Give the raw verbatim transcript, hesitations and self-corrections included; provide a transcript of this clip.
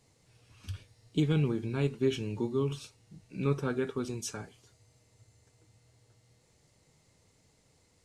Even with night vision goggles, no target was in sight.